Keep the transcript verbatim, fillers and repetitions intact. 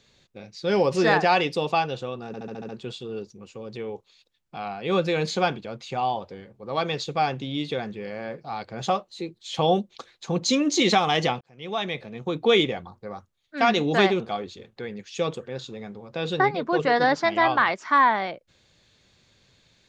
对，所以我自己在是家里做饭的时候呢，就是怎么说就，啊、因为我这个人吃饭比较挑，对，我在外面吃饭，第一就感觉啊、可能稍是从从经济上来讲，肯定外面肯定会贵一点嘛，对吧？家里嗯，对。无非就是高一些，对，你需要准备的时间更多，但是你但你可以不觉得做出各种现在买采样的。菜